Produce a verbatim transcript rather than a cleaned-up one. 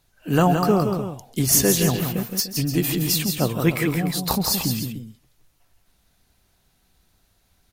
Là encore, il s'agit en fait d'une définition par récurrence transfinie.